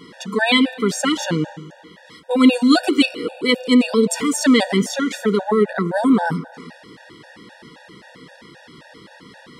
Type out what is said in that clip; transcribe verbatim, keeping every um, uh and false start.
grand procession. But when you look at the in the Old Testament and search for the word aroma,